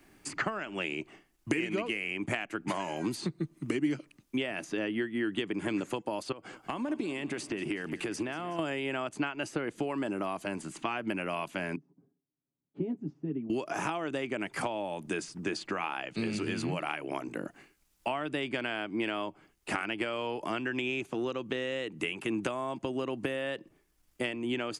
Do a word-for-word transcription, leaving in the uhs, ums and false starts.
currently Baby in goat. the game, Patrick Mahomes. Baby goat. Yes, uh, you're you're giving him the football. So I'm going to be interested here because now, uh, you know, it's not necessarily four-minute offense, it's five-minute offense. Kansas City, how are they going to call this this drive is, mm-hmm. is what I wonder. Are they going to, you know, kind of go underneath a little bit, dink and dump a little bit, and, you know,